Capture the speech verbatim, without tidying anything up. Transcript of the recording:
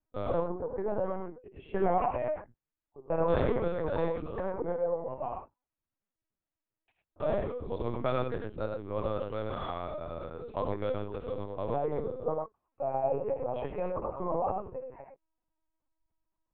الشلة